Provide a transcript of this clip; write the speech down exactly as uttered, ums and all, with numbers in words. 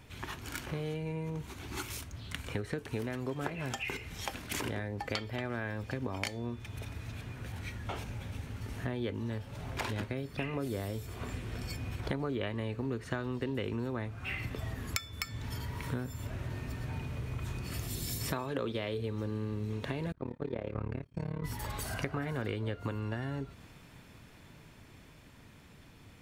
cái hiệu suất hiệu năng của máy thôi, và kèm theo là cái bộ hai vịn nè và cái chắn bảo vệ. Chắn bảo vệ này cũng được sơn tĩnh điện nữa các bạn. Đó. So với độ dày thì mình thấy nó không có dày bằng các các máy nội địa Nhật mình đã